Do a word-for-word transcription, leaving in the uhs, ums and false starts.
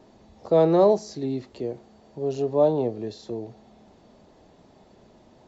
канал сливки выживание в лесу